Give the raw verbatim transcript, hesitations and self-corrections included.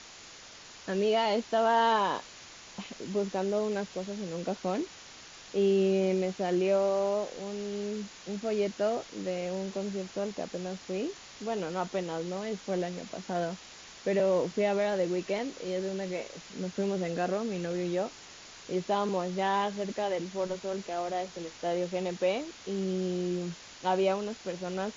Amiga, estaba buscando unas cosas en un cajón y me salió un, un folleto de un concierto al que apenas fui. Bueno, no apenas, ¿no? Es- Fue el año pasado. Pero fui a ver a The Weeknd y es de una que nos fuimos en carro, mi novio y yo. Y estábamos ya cerca del Foro Sol, que ahora es el Estadio G N P. Y había unas personas